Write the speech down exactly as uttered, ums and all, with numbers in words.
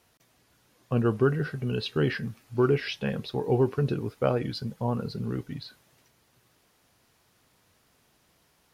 Under British administration, British stamps were overprinted with values in annas and rupees.